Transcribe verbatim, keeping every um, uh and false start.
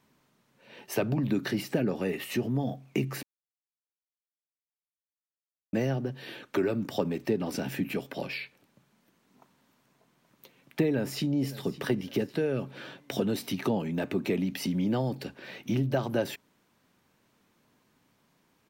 Sa boule de cristal aurait sûrement explosé la merde que l'homme promettait dans un futur proche. Tel un sinistre prédicateur, pronostiquant une apocalypse imminente, il darda sur